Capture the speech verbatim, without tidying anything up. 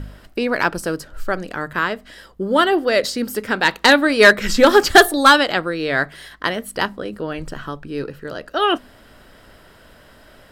favorite episodes from the archive, one of which seems to come back every year because you all just love it every year. And it's definitely going to help you if you're like, oh,